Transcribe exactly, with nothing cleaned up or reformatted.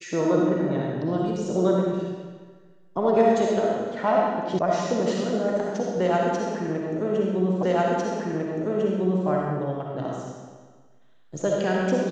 şey olabilir mi yani? Bunların hepsi olabilir. Ama gerçekten her iki başlı başına zaten çok değerli, çok kıymetli. Önce bunun değerli, çok kıymetli. Önce bunun farkında olmak lazım. Mesela kendi çok